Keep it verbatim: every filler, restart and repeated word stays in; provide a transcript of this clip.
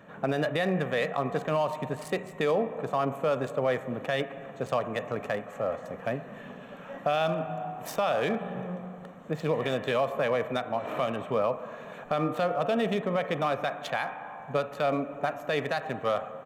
And then at the end of it, I'm just going to ask you to sit still, because I'm furthest away from the cake, just so I can get to the cake first, okay? Um, so, this is what we're going to do. I'll stay away from that microphone as well. Um, so, I don't know if you can recognise that chap, but um, that's David Attenborough.